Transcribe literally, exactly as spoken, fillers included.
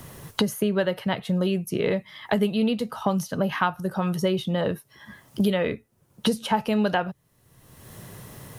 just see where the connection leads you. I think you need to constantly have the conversation of, you know, just check in with that.